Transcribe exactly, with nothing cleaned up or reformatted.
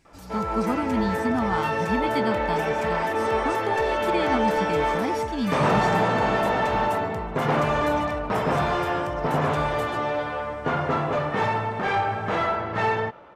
ストックホルムに行くのは初めてだったんですが、本当に綺麗な街で大好きになりました。